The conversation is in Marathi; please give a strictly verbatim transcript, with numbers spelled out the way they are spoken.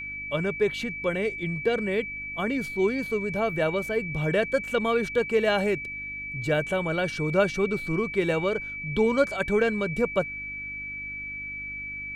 अनपेक्षितपणे इंटरनेट आणि सोयीसुविधा व्यावसायिक भाड्यातच समाविष्ट केल्या आहेत, ज्याचा मला शोधाशोध सुरू केल्यावर दोनच आठवड्यांमध्ये पत्ता